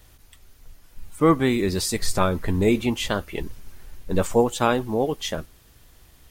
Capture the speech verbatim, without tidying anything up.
Ferbey is a six-time Canadian champion and a four-time world champ.